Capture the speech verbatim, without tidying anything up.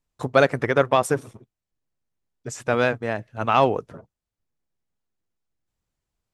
خد بالك انت كده اربعة صفر. بس تمام يعني هنعوض.